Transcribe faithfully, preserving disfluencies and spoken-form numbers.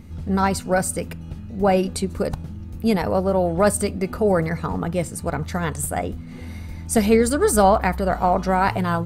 nice rustic way to put, you know, a little rustic decor in your home, I guess is what I'm trying to say. So here's the result after they're all dry, and I